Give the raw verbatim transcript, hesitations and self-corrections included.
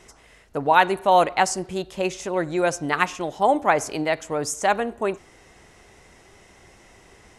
The widely followed S and P Case-Shiller U S National Home Price Index rose seven point